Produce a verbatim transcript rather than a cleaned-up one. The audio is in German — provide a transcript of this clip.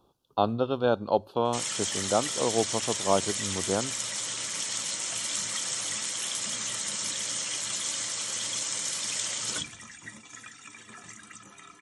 Andere werden Opfer des in ganz Europa verbreiteten modernen